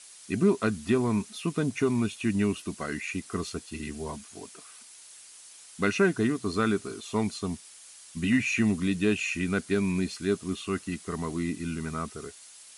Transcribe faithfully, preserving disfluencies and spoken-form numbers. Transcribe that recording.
и был отделан с утонченностью, не уступающей красоте его обводов. Большая каюта, залитая солнцем, бьющим глядящие на пенный след высокие кормовые иллюминаторы,